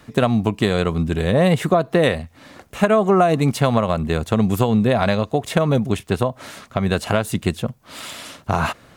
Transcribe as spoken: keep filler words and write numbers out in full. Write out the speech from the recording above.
들 한번 볼게요. 여러분들의 휴가 때 패러글라이딩 체험하러 간대요. 저는 무서운데 아내가 꼭 체험해보고 싶대서 갑니다. 잘할 수 있겠죠? 아,